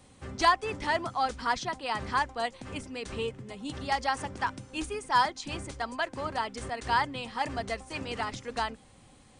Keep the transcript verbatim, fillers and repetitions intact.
जाति, धर्म और भाषा के आधार पर इसमें भेद नहीं किया जा सकता। इसी साल छह सितंबर को राज्य सरकार ने हर मदरसे में राष्ट्रगान